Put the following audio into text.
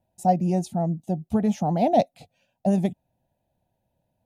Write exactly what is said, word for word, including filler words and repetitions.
ideas from the British Romantic and the